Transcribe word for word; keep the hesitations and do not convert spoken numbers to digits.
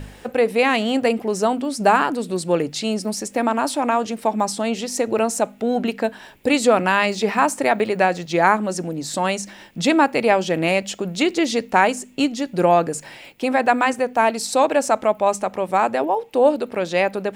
Prevê ainda a inclusão dos dados dos boletins no Sistema Nacional de Informações de Segurança Pública, prisionais, de rastreabilidade de armas e munições, de material genético, de digitais e de drogas. Quem vai dar mais detalhes sobre essa proposta aprovada é o autor do projeto, o